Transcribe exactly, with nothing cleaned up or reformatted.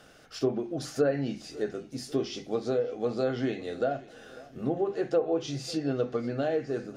чтобы устранить этот источник возражения, да, ну вот это очень сильно напоминает этот